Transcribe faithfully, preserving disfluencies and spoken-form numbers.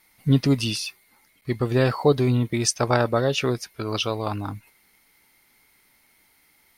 Не трудись, — прибавляя ходу и не переставая оборачиваться, продолжала она.